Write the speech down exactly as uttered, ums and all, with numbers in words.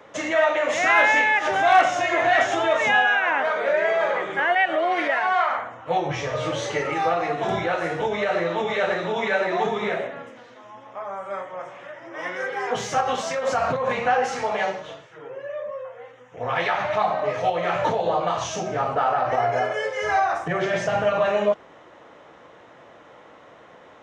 Te deu a mensagem, faça e o resto Deus fará. Aleluia. Oh Jesus querido, aleluia, aleluia, aleluia, aleluia, aleluia. Os saduceus aproveitaram esse momento. Deus já está trabalhando.